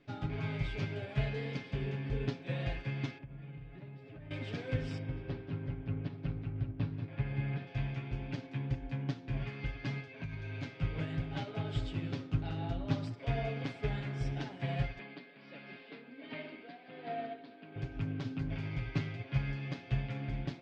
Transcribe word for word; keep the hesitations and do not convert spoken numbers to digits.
How much of a headache you could get. Strangers. When I lost you, I lost all the friends I had. Except a few, maybe.